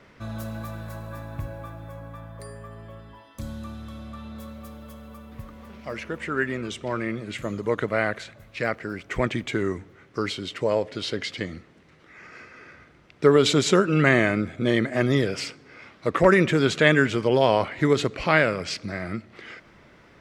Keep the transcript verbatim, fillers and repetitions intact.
Our scripture reading this morning is from the book of Acts, chapter twenty-two, verses twelve to sixteen. There was a certain man named Aeneas. According to the standards of the law, he was a pious man,